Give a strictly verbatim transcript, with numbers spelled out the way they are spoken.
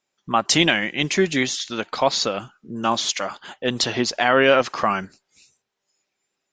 Martino introduced the Cosa Nostra into his area of crime.